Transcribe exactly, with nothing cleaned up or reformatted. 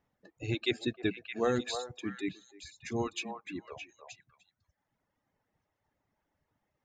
He gifted the works to the Georgian people.